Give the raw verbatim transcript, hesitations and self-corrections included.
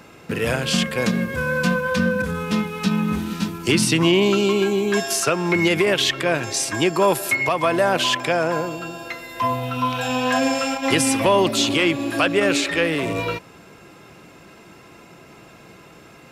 Пряжка. И снится мне вешка, снегов поваляшка, и с волчьей побежкой